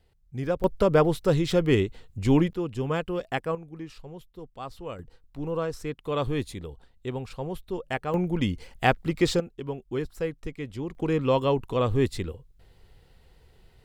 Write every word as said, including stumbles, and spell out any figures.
নিরাপত্তা ব্যবস্থা হিসাবে, জড়িত জোম্যাটো অ্যাকাউন্টগুলির সমস্ত পাসওয়ার্ড পুনরায় সেট করা হয়েছিল এবং সমস্ত অ্যাকাউন্টগুলি অ্যাপ্লিকেশন এবং ওয়েবসাইট থেকে জোর করে লগ আউট করা হয়েছিল।